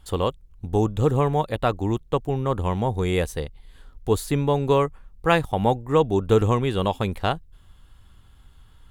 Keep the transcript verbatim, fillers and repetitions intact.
অঞ্চলত বৌদ্ধ ধৰ্ম এটা গুৰুত্বপূৰ্ণ ধৰ্ম হৈয়েই আছে; পশ্চিম বংগৰ প্ৰায় সমগ্ৰ বৌদ্ধধৰ্মী জনসংখ্যা